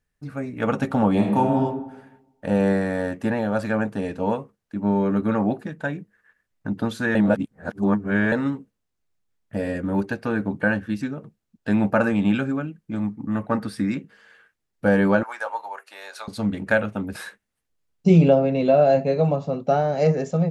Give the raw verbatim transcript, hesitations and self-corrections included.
Spotify, y aparte es como bien cómodo, eh, tiene básicamente de todo, tipo lo que uno busque está ahí. Entonces, algo bien, eh, me gusta esto de comprar en físico. Tengo un par de vinilos igual y un- unos cuantos C D, pero igual voy de a poco porque son, son bien caros también. Sí, los vinilos, es que como son tan, es eso